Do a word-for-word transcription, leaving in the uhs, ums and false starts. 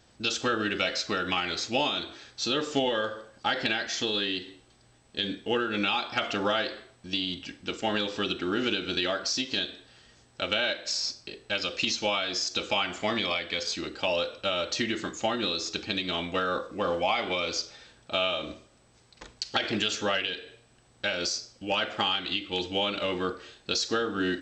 the square root of x squared minus one. So therefore, I can actually, in order to not have to write the, the formula for the derivative of the arcsecant of x as a piecewise defined formula, I guess you would call it, uh, two different formulas depending on where, where y was, um, I can just write it as y prime equals one over the square root